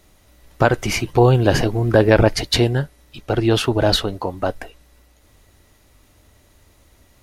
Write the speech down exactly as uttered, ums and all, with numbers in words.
Participó en la Segunda Guerra Chechena y perdió su brazo en combate.